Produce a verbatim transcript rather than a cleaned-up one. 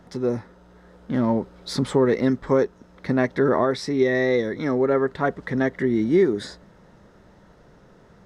to the, you know, some sort of input connector, R C A, or, you know, whatever type of connector you use.